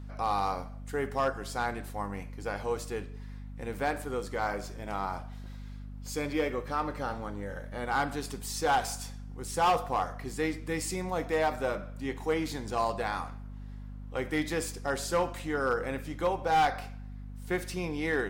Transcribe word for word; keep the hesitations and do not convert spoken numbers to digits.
uh, Trey Parker signed it for me because I hosted an event for those guys in uh, San Diego Comic-Con one year, and I'm just obsessed with South Park because they, they seem like they have the, the equations all down. Like, they just are so pure. And if you go back fifteen years,